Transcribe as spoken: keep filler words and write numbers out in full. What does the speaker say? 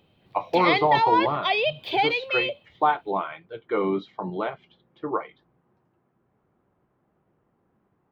A horizontal ten dollars? Line Are you kidding is a straight, me? flat line that goes from left to right.